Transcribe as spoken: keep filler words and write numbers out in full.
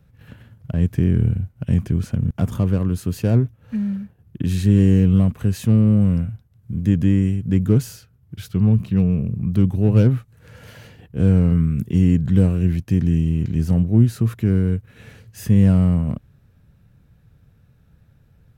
a été, euh, a été au SAMU. À travers le social, mmh. j'ai l'impression euh, d'aider des gosses, justement, qui ont de gros rêves euh, et de leur éviter les, les embrouilles, sauf que c'est un...